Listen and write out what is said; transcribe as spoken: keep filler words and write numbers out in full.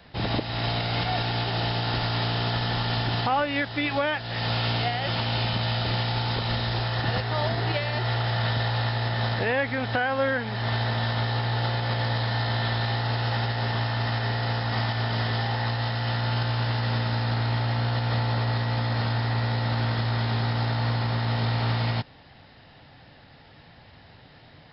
All your feet wet? Yes. The cold, yes. There goes Tyler.